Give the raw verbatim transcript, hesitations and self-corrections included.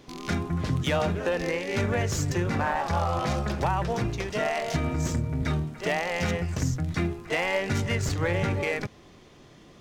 You're the nearest to my heart. Why won't you dance, dance, dance this reggae?